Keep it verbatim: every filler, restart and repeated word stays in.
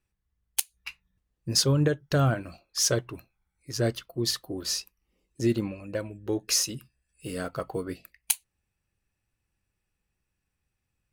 Ensonda ttaano ssatu eza kikuusikuusi ziri munda mu bbookisi eya kakobe.